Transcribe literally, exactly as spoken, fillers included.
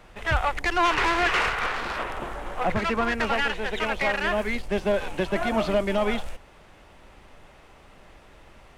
Efectivament, nosaltres des d'aquí a Mossèn Ambinovis, des d'aquí a Mossèn Ambinovis,